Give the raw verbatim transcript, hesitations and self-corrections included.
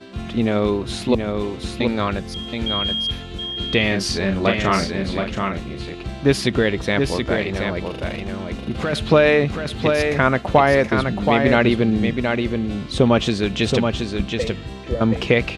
you know, slow, you know, thing on its thing on its dance and electronic and electronic music. This is a great example. This is a great example of that. You know, like you press play, press play. It's kind of quiet. Kind of quiet. Maybe not even, maybe not even so much as a just so much as a just a drum kick.